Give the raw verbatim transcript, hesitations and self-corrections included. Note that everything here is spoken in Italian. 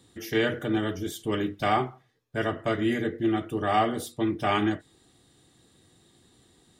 ricerca nella gestualità per apparire più naturale e spontanea.